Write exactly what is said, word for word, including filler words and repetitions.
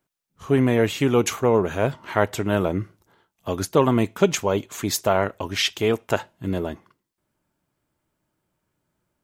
Chuaigh mé ar shiúlóid fhreoirithe, Hartar na Uileán, agus dula mé cuid mhaith faoi stair agus scéalta in Uileán.